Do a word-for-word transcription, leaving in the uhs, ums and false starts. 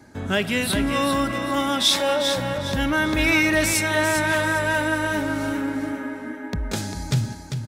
اگه زود باشه به من میرسه